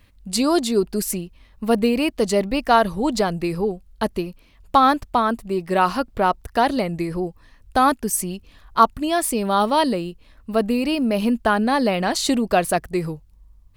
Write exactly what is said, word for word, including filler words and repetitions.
ਜਿਉਂ ਜਿਉਂ ਤੁਸੀਂ ਵਧੇਰੇ ਤਜਰਬੇਕਾਰ ਹੋ ਜਾਂਦੇ ਹੋ ਅਤੇ ਭਾਂਤ ਭਾਂਤ ਦੇ ਗ੍ਰਾਹਕ ਪ੍ਰਾਪਤ ਕਰ ਲੈਂਦੇ ਹੋ, ਤਾਂ ਤੁਸੀਂ ਆਪਣੀਆਂ ਸੇਵਾਵਾਂ ਲਈ ਵਧੇਰੇ ਮਿਹਨਤਾਨਾ ਲੈਣਾ ਸ਼ੁਰੂ ਕਰ ਸਕਦੇ ਹੋ।